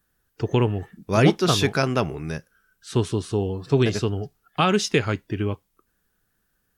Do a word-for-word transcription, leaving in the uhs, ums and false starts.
ところも。割と主観だもんね。そうそうそう。特にその、R 指定入ってるわ。